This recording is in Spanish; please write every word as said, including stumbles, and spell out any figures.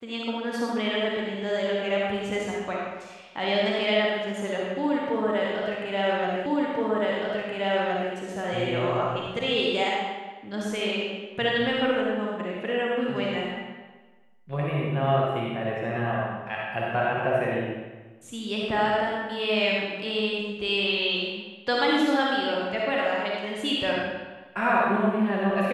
Tenía como unos sombreros dependiendo de lo que eran princesas, pues. Había una que era la princesa de los pulpos, otra que era la pulpo, otra que era la princesa de los estrellas, no sé, pero no me acuerdo el nombre, pero era muy buena. Bueno, no, sí, dale, suena a- alta, alta serie. Sí, estaba también este Tomás y sus amigos, ¿te acuerdas? El trencito. Ah, no, mira, no, es